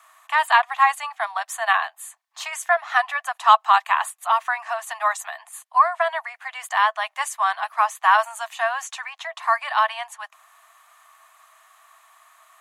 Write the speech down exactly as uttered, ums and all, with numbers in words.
Get advertising from Libsyn Ads. Choose from hundreds of top podcasts offering host endorsements, or run a reproduced ad like this one across thousands of shows to reach your target audience with